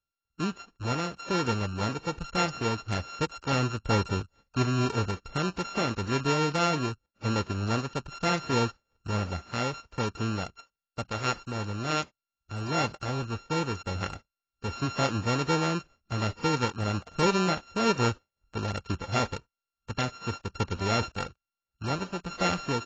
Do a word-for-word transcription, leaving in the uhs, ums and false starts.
Each one-ounce serving of wonderful pistachios has six grams of protein, giving you over ten percent of your daily value and making wonderful pistachios one of the highest protein nuts. But perhaps more than that, I love all of the flavors they have. The sea salt and vinegar ones are my favorite when I'm craving that flavor but want to keep it healthy. But that's just the tip of the iceberg. Wonderful pistachios